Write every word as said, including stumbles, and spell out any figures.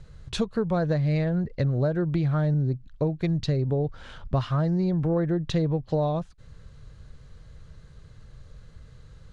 took her by the hand and led her behind the oaken table, behind the embroidered tablecloth.